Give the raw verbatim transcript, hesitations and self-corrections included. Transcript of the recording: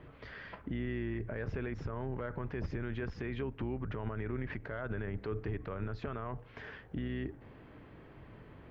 E aí essa eleição vai acontecer no dia seis de outubro, de uma maneira unificada, né, em todo o território nacional. E